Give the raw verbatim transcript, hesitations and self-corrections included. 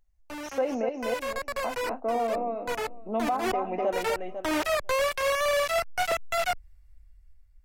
Sei mesmo, acho que não bateu muito também.